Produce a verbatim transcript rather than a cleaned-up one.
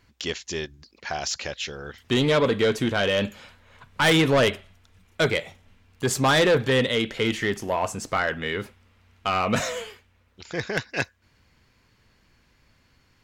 gifted pass catcher. Being able to go to tight end, I like, okay, this might have been a Patriots loss-inspired move. Um,